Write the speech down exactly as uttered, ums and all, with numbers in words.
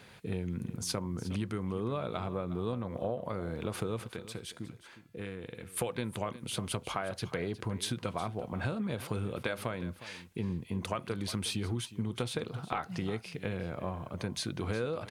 øhm, som lige er blevet mødre, eller har været mødre nogle år, øh, eller fædre for den sags skyld, øh, får den drøm, som så peger tilbage på en tid, der var, hvor man havde mere frihed, og derfor en, en, en drøm, der ligesom siger, husk nu dig selv-agtig, ikke? Øh, og, og den tid, du havde, og